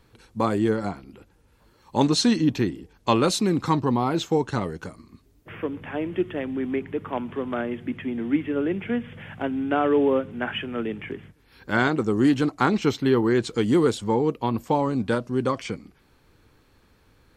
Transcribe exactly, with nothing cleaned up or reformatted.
by year-end. On the C E T, a lesson in compromise for CARICOM. From time to time, we make the compromise between regional interests and narrower national interests. And the region anxiously awaits a U S vote on foreign debt reduction.